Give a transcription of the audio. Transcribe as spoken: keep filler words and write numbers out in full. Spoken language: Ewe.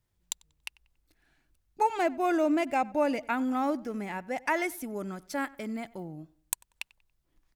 Kpɔmebolo megabɔ le aŋlɔawo dome abe ale si wònɔ tsã ene o.